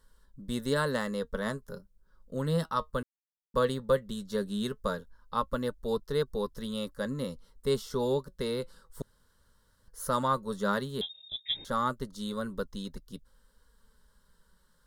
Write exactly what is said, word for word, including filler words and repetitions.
विद्या लैने परैंत्त उ'नें अपनी बड़ी बड्डी जगीर पर अपने पोतरे-पोतरियें कन्नै ते शौक ते समां गुजारियै शांत जीवन बतीत कीता।